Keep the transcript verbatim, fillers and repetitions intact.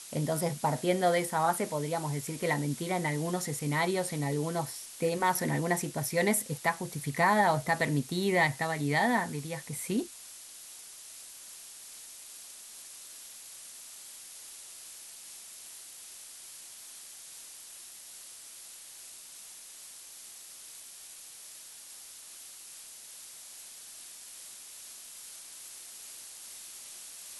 Entonces, partiendo de esa base, podríamos decir que la mentira en algunos escenarios, en algunos temas o en algunas situaciones está justificada o está permitida, está validada. ¿Dirías que sí?